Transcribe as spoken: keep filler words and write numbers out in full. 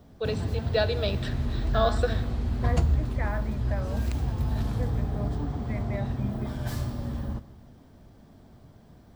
por esse tipo de alimento. Nossa. Tá explicado, então. Se a pessoa entender assim.